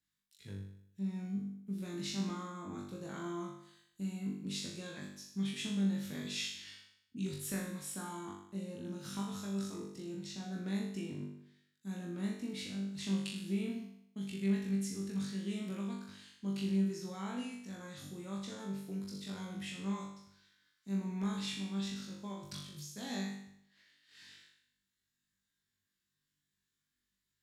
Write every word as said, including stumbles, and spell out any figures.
והנשמה או התודעה משתגרת, משהו שם בנפש יוצא מסע למרחב אחר לחלוטין, שהאלמנטים, האלמנטים שמרכיבים, מרכיבים את המציאות הם אחרים, ולא רק מרכיבים ויזואלית, אלא האיכויות שלה ופונקציות שלה הן שונות, הן ממש ממש אחרות. עכשיו זה